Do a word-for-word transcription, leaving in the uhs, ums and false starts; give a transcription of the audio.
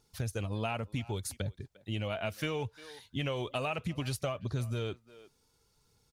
than a lot of people expected. You know, I, I feel, you know, a lot of people just thought because the